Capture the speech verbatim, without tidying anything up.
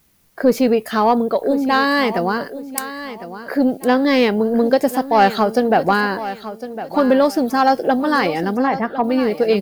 คือชีวิตเขาอะมึงก็อุ้มได้แต่ว่าอุ้มได้แต่ว่าคือแล้วไงอะมึงมึงก็จะสปอยเขาจนแบบว่าคนเป็นโรคซึมเศร้าแล้วแล้วเมื่อไหร่อะแล้วเมื่อไหร่ถ้าเขาไม่อยู่ในตัวเอง